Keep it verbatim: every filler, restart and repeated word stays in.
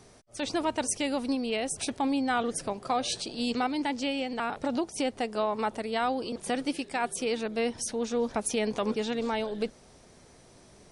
Coś nowatorskiego w nim jest, przypomina ludzką kość i mamy nadzieję na produkcję tego materiału i certyfikację, żeby służył pacjentom, jeżeli mają ubytki.